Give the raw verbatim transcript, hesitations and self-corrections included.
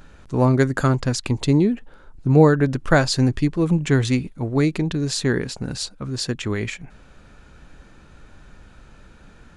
The longer the contest continued, the more did the press and the people of New Jersey awaken to the seriousness of the situation.